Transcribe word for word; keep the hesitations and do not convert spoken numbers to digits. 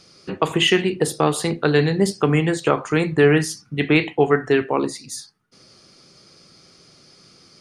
Officially espousing a Leninist communist doctrine, there is debate over their policies.